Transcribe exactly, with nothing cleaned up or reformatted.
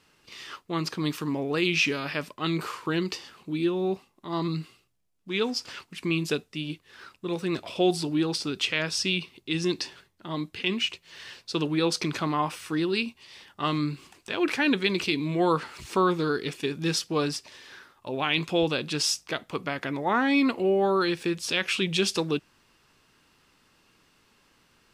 ones coming from Malaysia have uncrimped wheel um, wheels, which means that the little thing that holds the wheels to the chassis isn't um, pinched, so the wheels can come off freely. Um, that would kind of indicate more further if it, this was a line pull that just got put back on the line, or if it's actually just a